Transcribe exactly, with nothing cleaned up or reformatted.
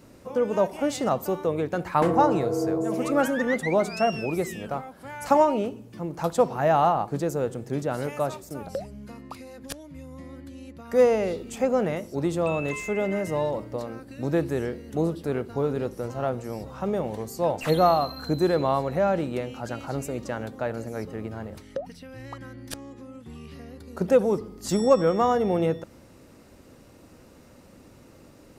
들보다 훨씬 앞섰던 게 일단 당황이었어요. 그냥 솔직히 말씀드리면 저도 아직 잘 모르겠습니다. 상황이 한번 닥쳐봐야 그제서야 좀 들지 않을까 싶습니다. 꽤 최근에 오디션에 출연해서 어떤 무대들을, 모습들을 보여드렸던 사람 중 한 명으로서 제가 그들의 마음을 헤아리기엔 가장 가능성 있지 않을까 이런 생각이 들긴 하네요. 그때 뭐 지구가 멸망하니 뭐니 했다